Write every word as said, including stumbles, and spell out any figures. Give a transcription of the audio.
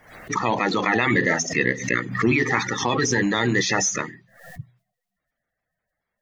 کاغذ و قلم به دست گرفتم. روی تخت خواب زندان نشستم.